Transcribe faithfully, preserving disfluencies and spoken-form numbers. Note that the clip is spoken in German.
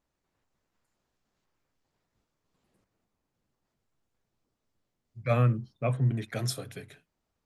Gar nicht. Davon bin ich ganz weit weg.